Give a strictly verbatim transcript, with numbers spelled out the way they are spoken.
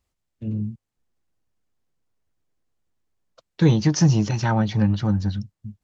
嗯，对，就自己在家完全能做的这种。